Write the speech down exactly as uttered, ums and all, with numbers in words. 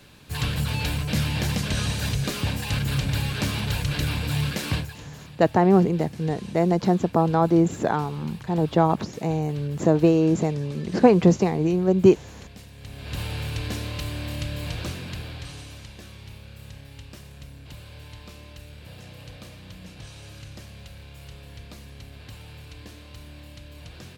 The timing was indefinite. Then I chanced upon all these um, kind of jobs and surveys, and it's quite interesting. I even did